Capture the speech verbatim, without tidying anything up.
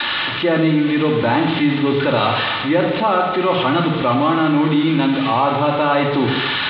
ಇಲ್ಲಿರೋ ಬ್ಯಾಂಕ್ ಫೀಸ್ಗೋಸ್ಕರ ವ್ಯರ್ಥ ಆಗ್ತಿರೋ ಹಣದ ಪ್ರಮಾಣ ನೋಡಿ ನಂಗೆ ಆಘಾತ ಆಯಿತು.